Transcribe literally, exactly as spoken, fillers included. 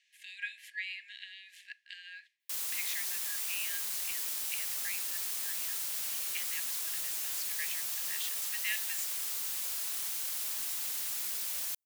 photo frame of uh, pictures of her hands and, and framed them for him, and that was one of his most treasured possessions. But that was